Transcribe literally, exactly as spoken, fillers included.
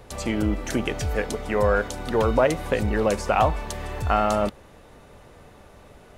to tweak it to fit with your, your life and your lifestyle. Um,